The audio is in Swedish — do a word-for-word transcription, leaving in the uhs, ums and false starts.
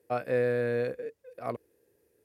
eh, alla